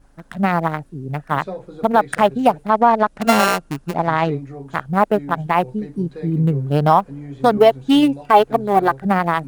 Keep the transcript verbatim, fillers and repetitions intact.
ลัคนาราศีนะคะ Itself is a สำหรับ place ใคร of ที่อยาก business ทราบว่าลัคนาราศีคืออะไร Obtain drugs สามารถไปฟัง used ได้ for ที่ อี people พี หนึ่ง pleasing เลยเนาะ and using ส่วน the เว็บ others ที่ to ใช้ lock คำนวณลัค themselves นารา